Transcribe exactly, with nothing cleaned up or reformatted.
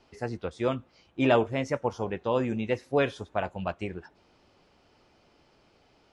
esta situación y la urgencia por sobre todo de unir esfuerzos para combatirla.